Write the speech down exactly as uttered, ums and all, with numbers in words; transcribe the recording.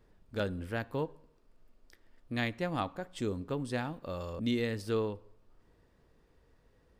gần Rakov. Ngài theo học các trường công giáo ở Niezo.